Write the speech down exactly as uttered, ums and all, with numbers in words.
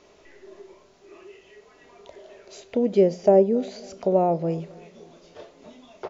студия союз с клавой